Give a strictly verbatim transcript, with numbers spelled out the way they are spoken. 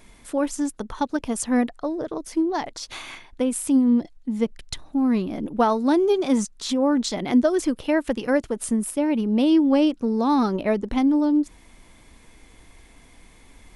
forces the public has heard a little too much. They seem Victorian, while London is Georgian, and those who care for the earth with sincerity may wait long ere the pendulums